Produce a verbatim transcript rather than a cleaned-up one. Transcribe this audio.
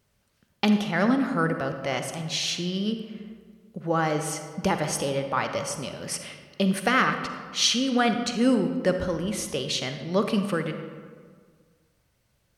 And Carolyn heard about this and she was devastated by this news. In fact, she went to the police station looking for de-